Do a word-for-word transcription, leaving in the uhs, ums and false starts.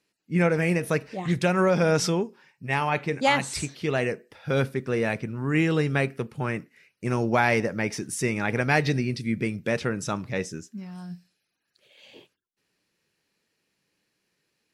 You know what I mean? It's like yeah. you've done a rehearsal. Now I can yes. articulate it perfectly. I can really make the point in a way that makes it sing. And I can imagine the interview being better in some cases. Yeah.